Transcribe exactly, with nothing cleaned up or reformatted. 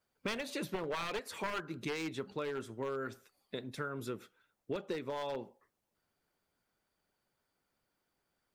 Man, it's just been wild. It's hard to gauge a player's worth in terms of what they've all